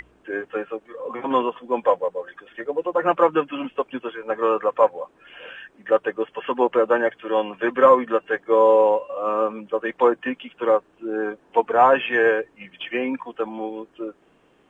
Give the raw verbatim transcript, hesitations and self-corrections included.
to jest ogromną zasługą Pawła Pawlikowskiego, bo to tak naprawdę w dużym stopniu też jest nagroda dla Pawła. I dla tego sposobu opowiadania, który on wybrał i dla tego, um, dla tej poetyki, która w obrazie i w dźwięku temu